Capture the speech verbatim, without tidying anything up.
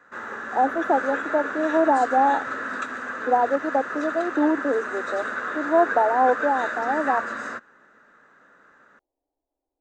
ऐसे षड्यंत्र करके वो राजा राजा के बच्चे को कहीं दूर भेज देते हैं। फिर वो बड़ा होके आता है वापस